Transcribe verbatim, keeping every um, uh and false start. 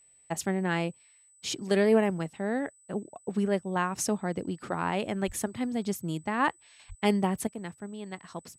best friend and I, she, literally when I'm with her, we like laugh so hard that we cry. And like sometimes I just need that. And that's like enough for me. And that helps